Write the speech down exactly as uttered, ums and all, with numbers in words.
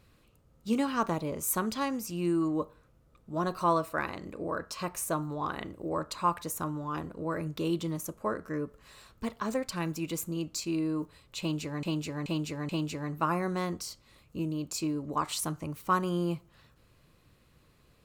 You know how that is. Sometimes you want to call a friend or text someone or talk to someone or engage in a support group, but other times you just need to change your change your change your change your environment. You need to watch something funny.